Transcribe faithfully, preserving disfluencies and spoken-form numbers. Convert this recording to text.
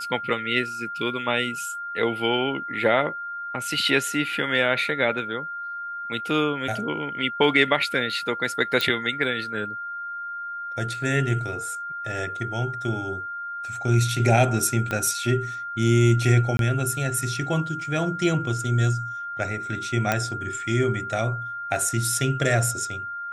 os compromissos e tudo, mas eu vou já assistir esse filme A Chegada, viu? Muito, muito, Ah, me empolguei bastante. Tô com uma expectativa bem grande nele. pode crer, Nicolas. É, que bom que tu, tu ficou instigado, assim, pra assistir. E te recomendo, assim, assistir quando tu tiver um tempo, assim mesmo, pra refletir mais sobre o filme e tal. Assiste sem pressa, assim.